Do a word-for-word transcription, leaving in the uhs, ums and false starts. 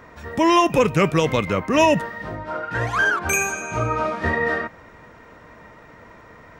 Plopperde, plopperde, plop.